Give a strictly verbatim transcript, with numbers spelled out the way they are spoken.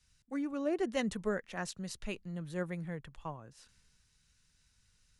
"Were you related then to Birch?" asked Miss Peyton, observing her to pause.